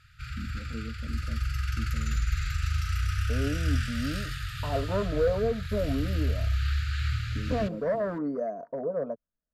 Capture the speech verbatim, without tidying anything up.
Algo nuevo en tu vida. Tu novia. O bueno, la